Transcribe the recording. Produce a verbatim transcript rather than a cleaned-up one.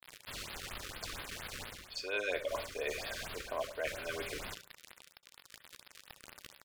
Sick. Oh, day. We come up right, and then we can